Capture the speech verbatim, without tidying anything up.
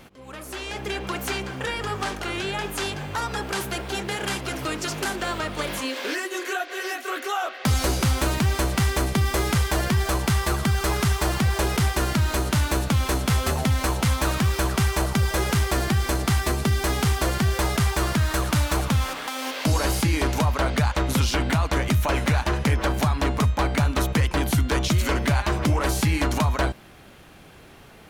У Росії три путі, рейви, водка і ай ті, а ми просто кіберреки, хочеш к нам, давай плати. Ленинград Электроклаб! У России два врага, зажигалка и фольга. Это вам не пропаганда с пятницы до четверга. У России два врага.